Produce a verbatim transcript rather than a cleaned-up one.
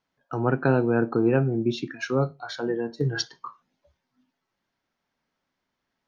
Hamarkadak beharko dira minbizi kasuak azaleratzen hasteko.